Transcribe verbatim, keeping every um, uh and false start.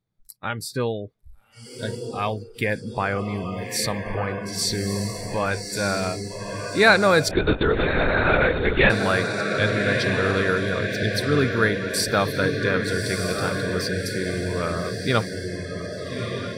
I'm still... I'll get Biomutant at some point soon, but, uh... yeah, no, it's good that they're, uh, again, like, as we mentioned earlier, you know, it's, it's really great stuff that devs are taking the time to listen to, uh, you know,